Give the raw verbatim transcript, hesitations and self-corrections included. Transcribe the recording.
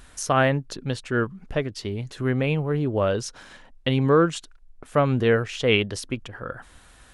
signed Mister Peggotty to remain where he was, and emerged from their shade to speak to her.